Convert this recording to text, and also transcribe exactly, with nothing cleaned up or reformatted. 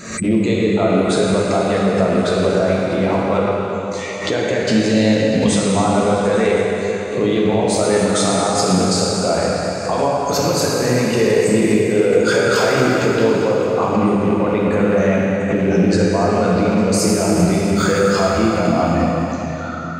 UK के ताल्लुक़ से बरतानिया के ताल्लुक़ से बताएं कि यहाँ पर क्या क्या चीज़ें मुसलमान अगर करे तो ये बहुत सारे नुकसान से मिल सकता है। अब आप समझ सकते हैं कि ये एक खैर खाई के तौर पर हम लोग रिकॉर्डिंग कर रहे हैं। हदीस पाक में दीन वसीला दीन खैर खाई का नाम है।